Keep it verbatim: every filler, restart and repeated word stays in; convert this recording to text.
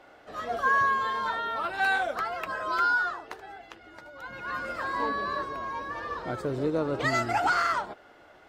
अच्छा, ये